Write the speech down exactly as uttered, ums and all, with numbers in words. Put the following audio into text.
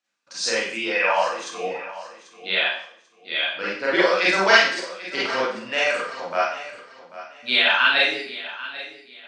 to say V A R is score. Yeah, yeah. Like, if it went, it could never come back. Yeah, and I did, yeah.